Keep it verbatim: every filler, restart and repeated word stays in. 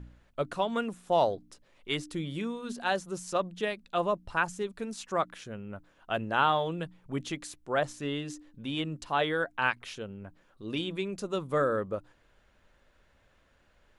A common fault is to use as the subject of a passive construction a noun which expresses the entire action, leaving to the verb